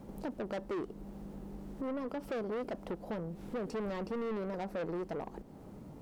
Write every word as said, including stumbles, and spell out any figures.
แต่ปกตินี่นาก็เฟรนลี่กับทุกคนอย่างทีมงานที่นี่นี่นาก็เฟรนลี่ตลอด